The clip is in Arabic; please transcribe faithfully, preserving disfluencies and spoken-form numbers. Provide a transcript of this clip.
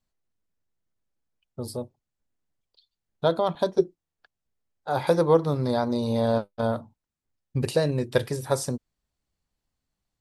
بالظبط. لا كمان حتة، حتة برضه إن يعني آه، بتلاقي إن التركيز اتحسن